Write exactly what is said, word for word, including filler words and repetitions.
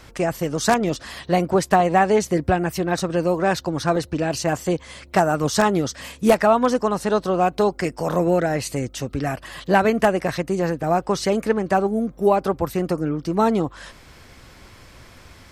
que hace dos años. La encuesta de edades del Plan Nacional sobre Drogas, como sabes, Pilar, se hace cada dos años. Y acabamos de conocer otro dato que corrobora este hecho, Pilar. La venta de cajetillas de tabaco se ha incrementado un cuatro por ciento en el último año.